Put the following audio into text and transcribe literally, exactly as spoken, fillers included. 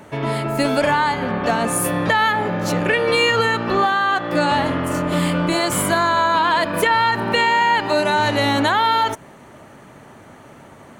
Февраль достать, чернилы плакать, писать о феврале на